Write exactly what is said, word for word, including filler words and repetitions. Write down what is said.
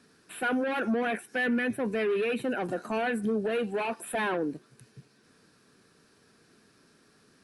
Somewhat more experimental variation of the Cars' new wave rock sound.